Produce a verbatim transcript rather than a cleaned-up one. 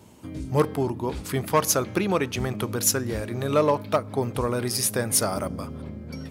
Morpurgo fu in forza al primo reggimento bersaglieri nella lotta contro la resistenza araba.